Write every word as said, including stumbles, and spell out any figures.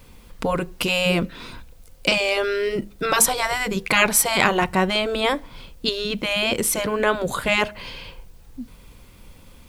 porque eh, más allá de dedicarse a la academia y de ser una mujer